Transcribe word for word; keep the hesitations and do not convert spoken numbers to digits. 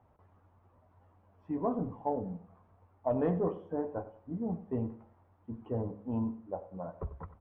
She wasn't home. A neighbor said that she didn't think he came in last night.